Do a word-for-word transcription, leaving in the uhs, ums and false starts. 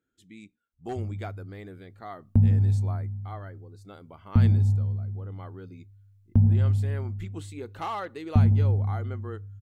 be boom, we got the main event card, and it's like, all right, well, it's nothing behind this though. Like, what am I really? You know what I'm saying? When people see a card, they be like, yo, I remember